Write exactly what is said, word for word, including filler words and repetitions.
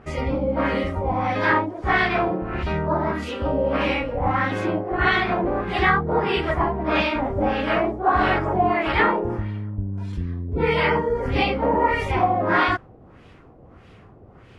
Two, three, four, time to final. One, two, everyone to command. Cannot believe what's happening. A sailor is born this very night. Newspapers headlines.